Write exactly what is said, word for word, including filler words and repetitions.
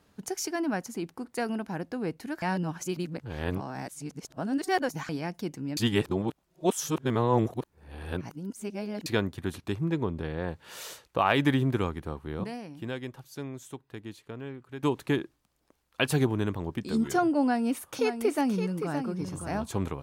도착 시간에 맞춰서 입국장으로 바로 또 외투를 야노 확실히 어느 시간도 예약해두면 이게 너무 꽃수명 시간 길어질 때 힘든 건데 또 아이들이 힘들어하기도 하고요. 네. 기나긴 탑승 수속 대기 시간을 그래도 어떻게 알차게 보내는 방법이 있다고요. 인천공항에 스케이트장 있는 거 알고 계셨어요? 아, 처음 들어봤어요.